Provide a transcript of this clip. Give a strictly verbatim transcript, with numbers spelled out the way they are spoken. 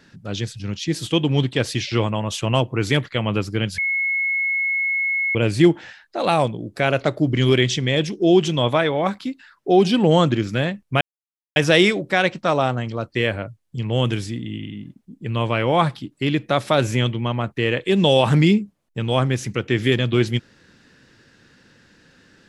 da agência de notícias, todo mundo que assiste o Jornal Nacional, por exemplo, que é uma das grandes do Brasil, tá lá, o cara está cobrindo o Oriente Médio ou de Nova York ou de Londres, né? Mas, mas aí o cara que está lá na Inglaterra, em Londres e, e Nova York, ele está fazendo uma matéria enorme, enorme assim para a T V, né? Dois minutos.